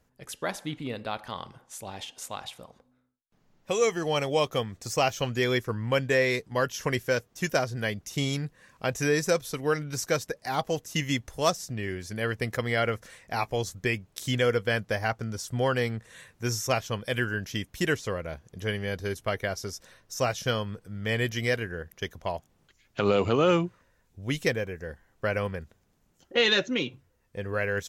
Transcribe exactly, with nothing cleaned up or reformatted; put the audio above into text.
expressvpn.com slash slash film. Hello, everyone, and welcome to Slash Film Daily for Monday, March twenty-fifth, twenty nineteen. On today's episode, we're going to discuss the Apple T V Plus news and everything coming out of Apple's big keynote event that happened this morning. This is Slash Film Editor-in-Chief Peter Sciretta, and joining me on today's podcast is Slash Film Managing Editor Jacob Hall. Hello, hello. Weekend Editor Brad Oman. Hey, that's me. And writer